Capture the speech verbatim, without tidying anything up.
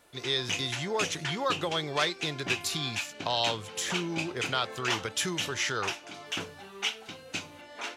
is is you are you are going right into the teeth of two, if not three, but two for sure,